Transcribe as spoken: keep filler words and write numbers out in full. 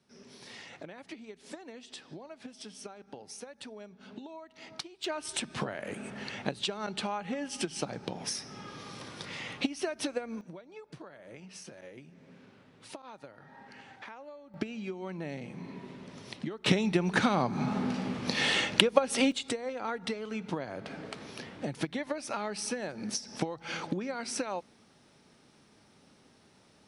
And after he had finished, one of his disciples said to him, "Lord, teach us to pray, as John taught his disciples." He said to them, "When you pray, say, 'Father, hallowed be your name. Your kingdom come. Give us each day our daily bread, and forgive us our sins, for we ourselves